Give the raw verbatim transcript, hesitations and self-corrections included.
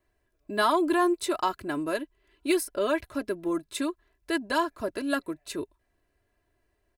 نَو گرَٛنٛد چھُ اَکھ نَمبر یُس ٲٹھ کھۄتہٕ بۆڈ چھُ تہٕ داہ کھۄتہٕ لۄکُٹ چھُ۔